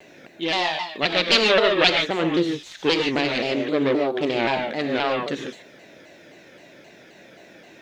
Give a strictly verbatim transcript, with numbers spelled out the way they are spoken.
Yeah. Like I can hear like someone just squeezing my hand when we're walking out, and I'll just